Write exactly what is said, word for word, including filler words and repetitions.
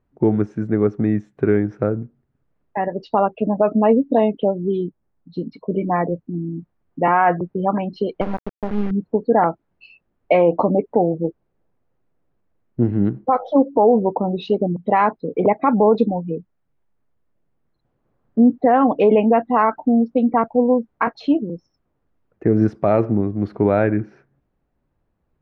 Como esses negócios meio estranhos, sabe? Cara, eu vou te falar que o negócio mais estranho que eu vi de, de culinária, assim, da Ásia, que realmente é uma coisa muito cultural, é comer polvo. Uhum. Só que o polvo, quando chega no prato, ele acabou de morrer. Então, ele ainda tá com os tentáculos ativos. Tem os espasmos musculares.